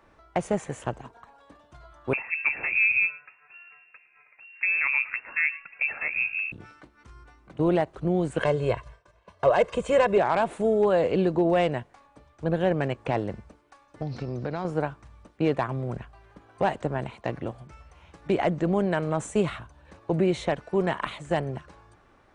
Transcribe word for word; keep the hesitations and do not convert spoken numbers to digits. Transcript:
أساس الصداقة. دول كنوز غالية، أوقات كتيرة بيعرفوا اللي جوانا من غير ما نتكلم، ممكن بنظرة بيدعمونا وقت ما نحتاج لهم، بيقدموا لنا النصيحة وبيشاركونا أحزاننا